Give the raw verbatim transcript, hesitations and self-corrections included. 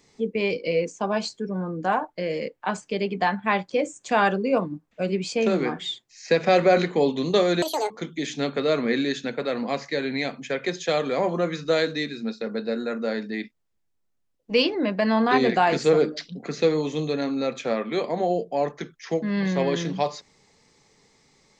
gibi e, savaş durumunda e, askere giden herkes çağrılıyor mu? Öyle bir şey mi Tabii. var? Seferberlik olduğunda öyle kırk yaşına kadar mı elli yaşına kadar mı askerliğini yapmış herkes çağrılıyor. Ama buna biz dahil değiliz mesela. Bedeller dahil değil. Değil mi? Ben onlar da Değil. dahil Kısa ve, sanıyorum. kısa ve uzun dönemler çağrılıyor. Ama o artık çok savaşın Hmm. had